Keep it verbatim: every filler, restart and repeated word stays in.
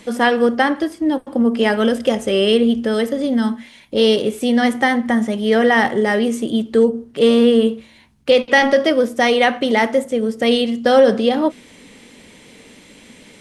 No salgo tanto, sino como que hago los quehaceres y todo eso, sino eh, si no es tan, tan seguido la, la bici. ¿Y tú eh, qué tanto te gusta ir a Pilates? ¿Te gusta ir todos los días o